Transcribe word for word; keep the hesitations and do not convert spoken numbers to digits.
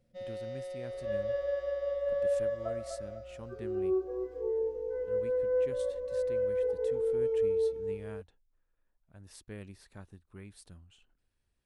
It was a misty afternoon, but the February sun shone dimly, and we could just distinguish the two fir trees in the yard and the sparely scattered gravestones.